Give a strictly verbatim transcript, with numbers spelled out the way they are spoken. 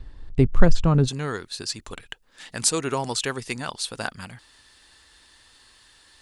They pressed on his nerves, as he put it, and so did almost everything else, for that matter.